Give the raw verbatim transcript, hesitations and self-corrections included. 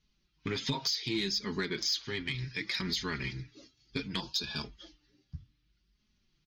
When a fox hears a rabbit screaming, it comes running, but not to help.